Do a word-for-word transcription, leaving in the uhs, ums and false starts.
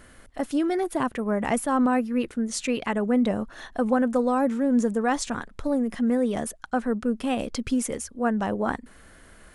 A few minutes afterward, I saw Marguerite from the street at a window of one of the large rooms of the restaurant, pulling the camellias of her bouquet to pieces one by one.